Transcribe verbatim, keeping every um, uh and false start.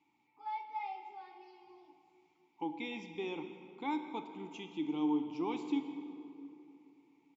Окей, Сбер, как подключить игровой джойстик?